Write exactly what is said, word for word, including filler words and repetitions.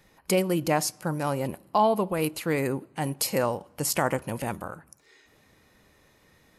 daily deaths per million all the way through until the start of November.